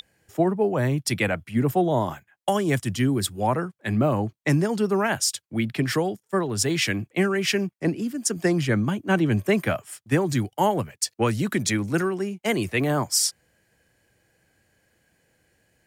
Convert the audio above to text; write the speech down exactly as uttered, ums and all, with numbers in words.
Affordable way to get a beautiful lawn. All you have to do is water and mow, and they'll do the rest. Weed control, fertilization, aeration, and even some things you might not even think of. They'll do all of it, while you can do literally anything else.